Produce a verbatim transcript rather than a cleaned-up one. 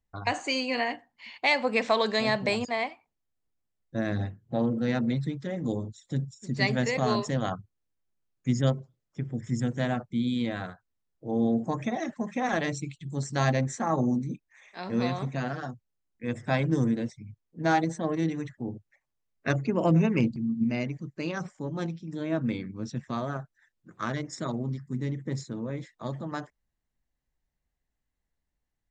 Ah, Facinho, né? É, porque falou é ganhar bem, fácil. né? É, falou ganhar bem, tu entregou. Se tu, se tu Já tivesse falado, sei entregou. lá, fisio, tipo, fisioterapia, ou qualquer, qualquer área, assim, que tipo, fosse da área de saúde, eu ia Aham. ficar, eu ia ficar em dúvida, assim. Na área de saúde, eu digo, tipo, é porque, obviamente, médico tem a fama de que ganha bem. Você fala, área de saúde, cuida de pessoas, automaticamente